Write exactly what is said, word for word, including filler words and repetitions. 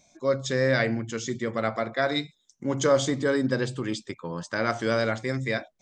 coche, hay mucho sitio para aparcar y muchos sitios de interés turístico. Está la Ciudad de las Ciencias,